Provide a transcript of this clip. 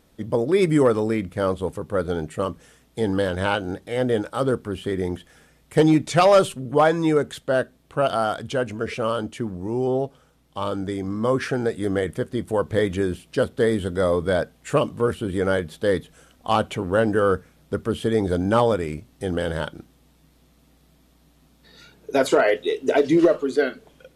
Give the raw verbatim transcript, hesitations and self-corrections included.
I believe you are the lead counsel for President Trump in Manhattan and in other proceedings. Can you tell us when you expect Pre- uh, Judge Merchan to rule on the motion that you made fifty-four pages just days ago that Trump versus United States ought to render the proceedings a nullity in Manhattan? That's right. I do represent